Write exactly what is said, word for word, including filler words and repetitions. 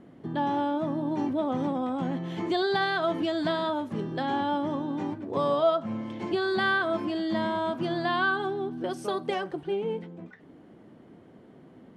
love, oh, your love, your love, your love, oh, your love, your love, your love feels so damn complete.